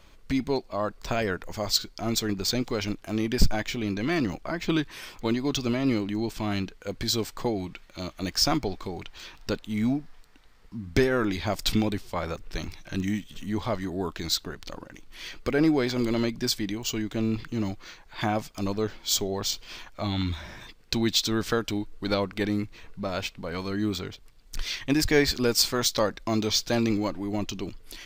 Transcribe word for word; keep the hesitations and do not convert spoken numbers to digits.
people are tired of ask, answering the same question, and it is actually in the manual. Actually, when you go to the manual, you will find a piece of code, uh, an example code, that you barely have to modify that thing, and you you have your working script already. But anyways, I'm gonna make this video so you can, you know, have another source um, to which to refer to without getting bashed by other users. In this case, let's first start understanding what we want to do.